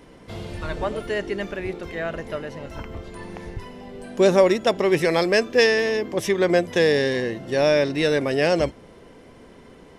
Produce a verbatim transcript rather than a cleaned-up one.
¿Para cuándo ustedes tienen previsto que ya restablecen el servicio? Pues ahorita provisionalmente, posiblemente ya el día de mañana.